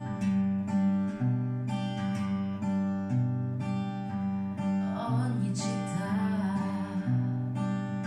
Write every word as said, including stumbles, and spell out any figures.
Ogni città